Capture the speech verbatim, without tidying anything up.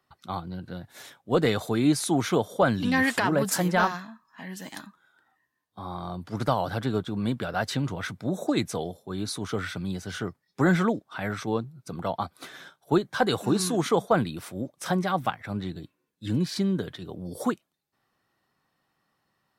啊，那对，我得回宿舍换礼服来参加，还是怎样？啊、呃，不知道，他这个就没表达清楚，是不会走回宿舍是什么意思？是不认识路，还是说怎么着啊？回他得回宿舍换礼服，嗯、参加晚上这个迎新的这个舞会。